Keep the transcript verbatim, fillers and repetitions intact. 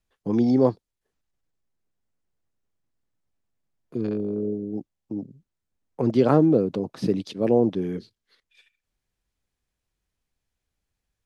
au minimum. Euh, En dirham, donc c'est l'équivalent de